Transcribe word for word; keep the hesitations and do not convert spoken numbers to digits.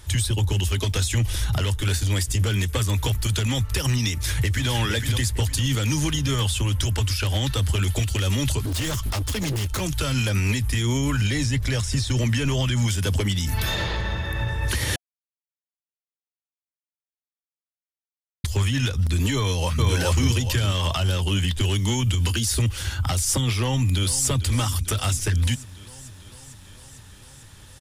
ces records de fréquentation alors que la saison estivale n'est pas encore totalement terminée. Et puis dans l'actualité sportive, un nouveau leader sur le Tour Poitou-Charentes après le contre-la-montre d'hier après-midi. Quant à la météo, les éclaircies seront bien au rendez-vous cet après-midi. Ville de Niort, de la rue Ricard à la rue Victor Hugo, de Brisson à Saint-Jean, de Sainte-Marthe à celle du